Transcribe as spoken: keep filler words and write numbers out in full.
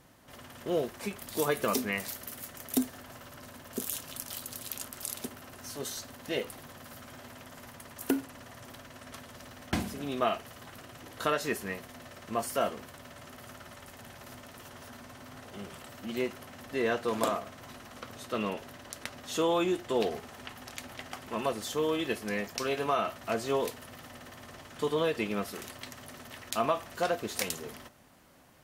もう結構入ってますね。そして次にまあからしですね、マスタード、うん、入れて、あとまあちょっとあの醤油と、まあ、まず醤油ですね。これでまあ味を整えていきます。甘辛くしたいんで。